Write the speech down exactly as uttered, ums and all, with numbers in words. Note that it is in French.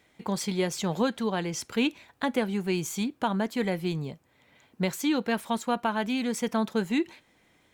Conciliation Retour à l'Esprit, interviewé ici par Mathieu Lavigne. Merci au Père François Paradis de cette entrevue.